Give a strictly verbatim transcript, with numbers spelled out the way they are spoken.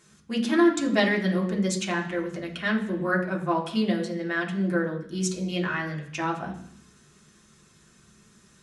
We cannot do better than open this chapter with an account of the work of volcanoes in the mountain-girdled East Indian island of Java.